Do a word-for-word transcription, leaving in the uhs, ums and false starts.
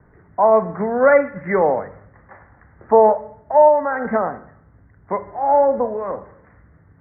of great joy for all mankind, for all the world.